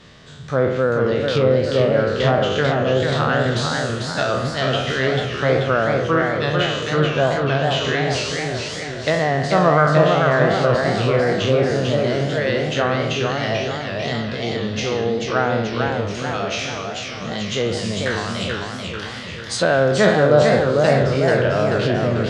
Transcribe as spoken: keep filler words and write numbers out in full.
Pray for the kids that are touched during those times of ministries. Pray for our fruit ministries. And then some of our missionaries listed here, Jason and John and, and Joel, Ryan, and Jason and Connie. So just a list of things here to keep things